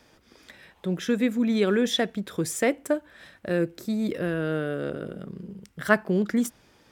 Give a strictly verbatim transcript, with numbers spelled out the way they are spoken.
Donc je vais vous lire le chapitre sept euh, qui euh, raconte l'histoire